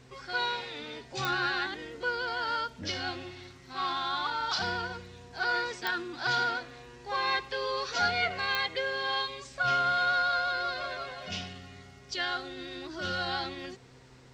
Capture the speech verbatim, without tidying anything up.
Không quản bước đường họ ơ ơ rằng ơ qua tu hỡi mà đường xa trồng hương.